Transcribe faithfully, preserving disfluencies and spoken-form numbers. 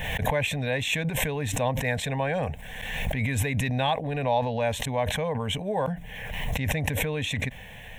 The question today, should the Phillies dump Dancing on My Own? Because they did not win at all the last two Octobers. Or do you think the Phillies should